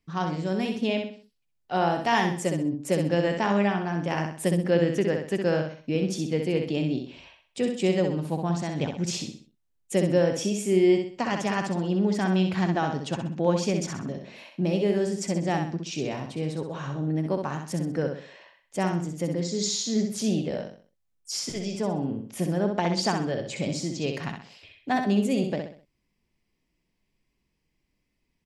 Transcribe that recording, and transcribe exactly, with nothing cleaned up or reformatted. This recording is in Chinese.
好奇说那天，呃，当然整整个的大会让大家真歌的这个这个圆寂的这个典礼，就觉得我们佛光山了不起。整个其实大家从荧幕上面看到的转播现场的每一个都是称赞不绝啊，觉得说哇，我们能够把整个这样子，整个是世纪的世纪这种整个都搬上的全世界看。那您自己本